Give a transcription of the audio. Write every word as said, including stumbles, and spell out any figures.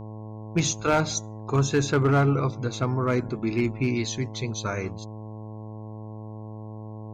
Mistrust causes several of the samurai to believe he is switching sides.